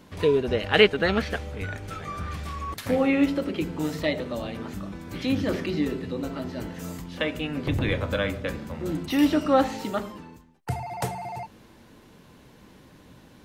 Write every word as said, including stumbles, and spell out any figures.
ということで、ありがとうございました。ありがとうございます。こういう人と結婚したいとかはありますか？一日のスケジュールってどんな感じなんですか？最近塾で働いてたりとかも、うん、昼食はします？